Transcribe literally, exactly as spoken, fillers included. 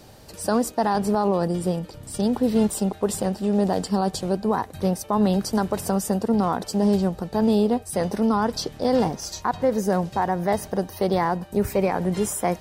São esperados valores entre cinco e vinte e cinco por cento de umidade relativa do ar, principalmente na porção centro-norte da região pantaneira, centro-norte e leste. A previsão para a véspera do feriado e o feriado de sete